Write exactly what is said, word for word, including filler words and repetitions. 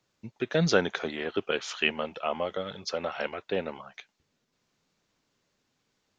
und begann seine Karriere bei Fremad Amager in seiner Heimat Dänemark.